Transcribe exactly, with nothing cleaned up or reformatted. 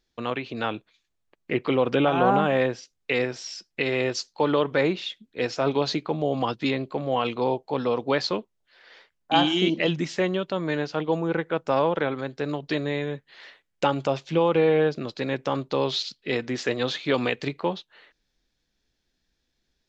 lona original. El color de la lona Ah, es, es, es color beige, es algo así como más bien como algo color hueso. ah, Y sí. el diseño también es algo muy recatado, realmente no tiene tantas flores, no tiene tantos eh, diseños geométricos.